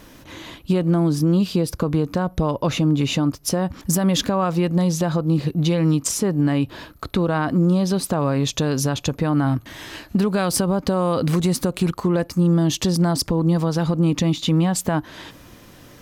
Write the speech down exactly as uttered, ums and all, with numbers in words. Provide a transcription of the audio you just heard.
Jedną z nich jest kobieta po osiemdziesiątce, zamieszkała w jednej z zachodnich dzielnic Sydney, która nie została jeszcze zaszczepiona. Druga osoba to dwudziestokilkuletni mężczyzna z południowo-zachodniej części miasta,